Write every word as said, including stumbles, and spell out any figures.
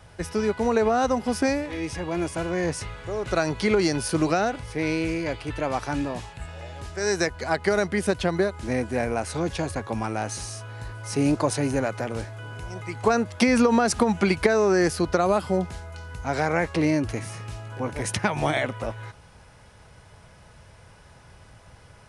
Estudio, ¿cómo le va, don José? Sí, dice, buenas tardes. ¿Todo tranquilo y en su lugar? Sí, aquí trabajando. ¿Usted desde a qué hora empieza a chambear? Desde las ocho hasta como a las cinco o seis de la tarde. ¿Y qué es lo más complicado de su trabajo? Agarrar clientes, porque está muerto.